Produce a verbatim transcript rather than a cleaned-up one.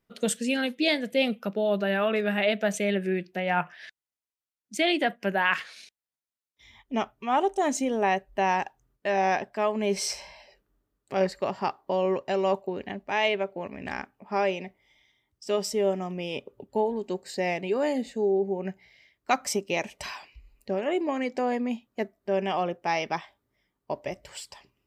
koska siinä oli pientä tenkkapoota ja oli vähän epäselvyyttä ja selitäpä tää. No mä aloitan sillä, että äh, kaunis, olisikohan ollut elokuinen päivä, kun minä hain sosionomikoulutukseen Joensuuhun kaksi kertaa. Toinen oli monitoimi ja toinen oli päiväopetusta.